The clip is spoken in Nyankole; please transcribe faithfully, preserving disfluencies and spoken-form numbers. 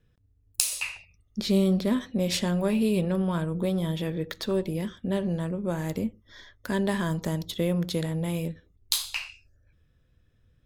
Jinja neshangwa haihi n'omwaro gw'enyanja Victoria nari na Rubare kandi aha ntandikiro y'omugyera Nile.